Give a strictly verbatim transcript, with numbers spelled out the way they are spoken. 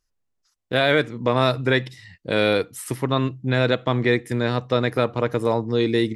Ya evet, bana direkt e, sıfırdan neler yapmam gerektiğini, hatta ne kadar para kazandığıyla ilgili